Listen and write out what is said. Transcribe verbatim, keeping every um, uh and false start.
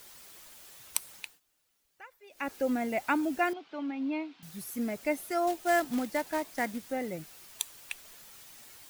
Tafi atomele amuganu tomenye dusime kese ofe mojaka chadifele.